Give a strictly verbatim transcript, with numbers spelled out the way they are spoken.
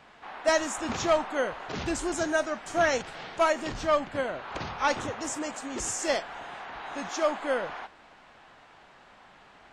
That is the Joker. This was another prank by the Joker. I can't, this makes me sick. The Joker.